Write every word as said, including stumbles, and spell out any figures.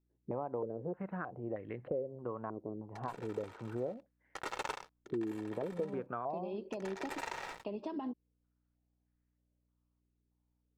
Nếu mà đồ nào hết hạn thì đẩy lên trên, đồ nào còn hạn thì đẩy xuống dưới. Thì đấy, công việc nó cái đấy cái đấy chắc cái đấy chắc ban